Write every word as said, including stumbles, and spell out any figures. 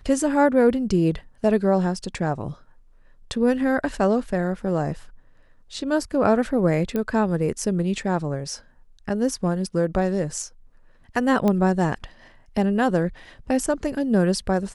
'Tis a hard road indeed that a girl has to travel. To win her a fellow farer for life, she must go out of her way to accommodate so many travellers, and this one is lured by this, and that one by that, and another by something unnoticed by the